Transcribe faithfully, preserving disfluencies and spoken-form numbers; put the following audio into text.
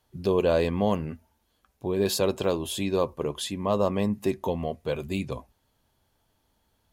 Doraemon puede ser traducido aproximadamente como "perdido".